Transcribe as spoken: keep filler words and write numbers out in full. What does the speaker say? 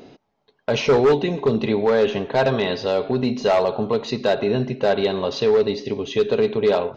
Això últim contribueix encara més a aguditzar la complexitat identitària en la seua distribució territorial.